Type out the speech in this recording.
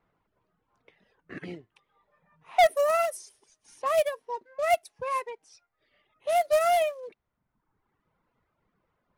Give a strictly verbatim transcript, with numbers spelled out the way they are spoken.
I've lost sight of the white rabbit, and I'm